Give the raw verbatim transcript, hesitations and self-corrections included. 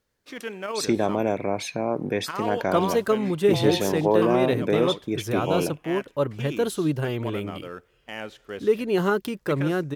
सीरामा raza, Bestina कम से कम मुझे health centre में रहते वक्त ज्यादा सपोर्ट और बेहतर सुविधाएं मिलेंगी, लेकिन यहाँ की कमियां